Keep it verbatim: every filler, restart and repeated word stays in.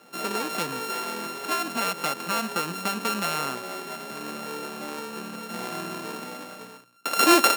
Solutions. Contact at conference center now.